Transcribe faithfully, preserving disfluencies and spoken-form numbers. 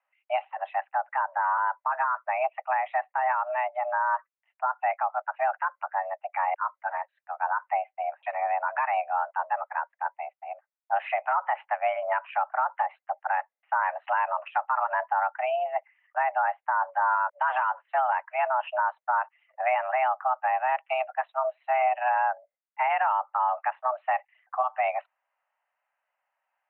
Jessedo šestkāt gadā pagātnē ieciklējušies tajā un mēģina Latviju kaut ko tā vilkt atpakaļ, ne tikai apturēt kaut kādu attīstību, šī ir viena garīga un tā demokrātiska attīstība. Uz šī protesta viļņa ap šo protestu pret Saeimas lēmumu šo parlamentāro krīzi veidojas tāda dažādu cilvēku vienošanās par vienu lielu kopēju vērtību, kas mums ir uh, Eiropā un kas mums ir kopīgas.